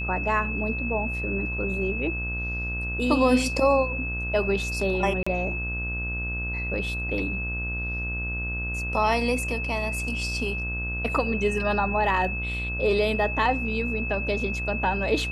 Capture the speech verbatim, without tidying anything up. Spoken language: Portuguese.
O H, muito bom o filme, inclusive. E Tu gostou? eu gostei, Spoiler. mulher. Gostei. Spoilers que eu quero assistir. É como diz o meu namorado, ele ainda tá vivo, então o que a gente contar não é